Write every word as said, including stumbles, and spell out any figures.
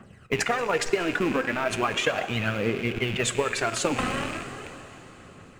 It's kind of like Stanley Kubrick and Eyes Wide Shut, you know, it, it, it just works out so